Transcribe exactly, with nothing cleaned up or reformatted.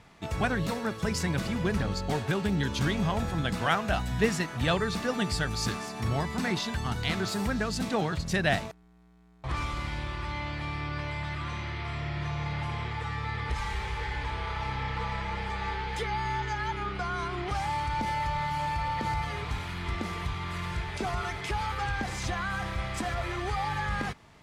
Whether you're replacing a few windows or building your dream home from the ground up, visit Yoder's Building Services. For more information on Anderson Windows and Doors today.